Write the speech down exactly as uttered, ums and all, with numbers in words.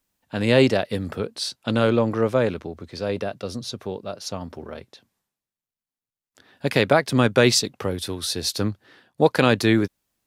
And the A D A T inputs are no longer available because A D A T doesn't support that sample rate. Okay, back to my basic Pro Tools system. What can I do with